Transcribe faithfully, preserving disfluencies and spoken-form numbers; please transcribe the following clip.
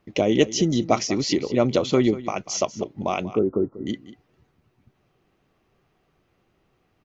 計一千二百小時錄音就需要八十六萬句句子。